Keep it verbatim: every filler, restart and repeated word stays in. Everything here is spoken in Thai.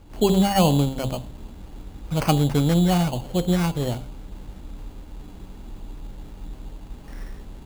พูดง่ายกว่ามึงแต่แบบมาทำจริงๆแม่งยากของโคตรยากเลยอ่ะ